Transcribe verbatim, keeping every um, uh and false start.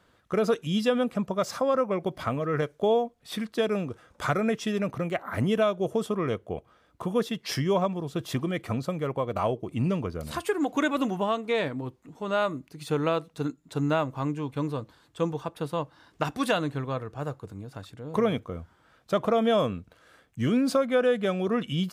그래서 이재명 캠프가 사활을 걸고 방어를 했고 실제로는 발언의 취지는 그런 게 아니라고 호소를 했고 그것이 주요함으로써 지금의 경선 결과가 나오고 있는 거잖아요. 사실은 뭐 그래봐도 무방한 게 뭐 호남 특히 전라 전, 전남 광주 경선 전북 합쳐서 나쁘지 않은 결과를 받았거든요. 사실은. 그러니까요. 자 그러면 윤석열의 경우를 이